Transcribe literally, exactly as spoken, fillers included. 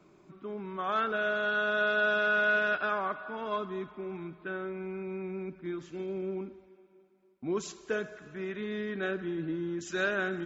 أنتم على أعقابكم تنكصون مستكبرين به سامرين